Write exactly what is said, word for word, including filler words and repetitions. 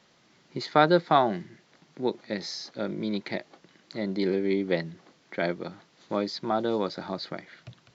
his father found work as A minicab and delivery van driver while his mother was A housewife